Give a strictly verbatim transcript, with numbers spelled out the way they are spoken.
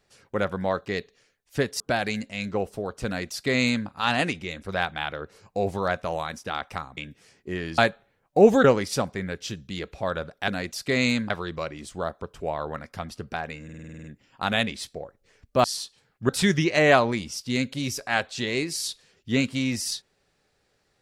whatever market fits betting angle for tonight's game, on any game for that matter, over at the lines dot com. Is but over really something that should be a part of tonight's game, everybody's repertoire when it comes to betting on any sport. But to the A L East, Yankees at Jays. Yankees